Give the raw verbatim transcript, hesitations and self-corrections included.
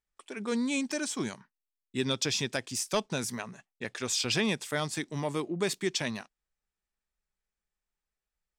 które go nie interesują. Jednocześnie tak istotne zmiany, jak rozszerzenie trwającej umowy ubezpieczenia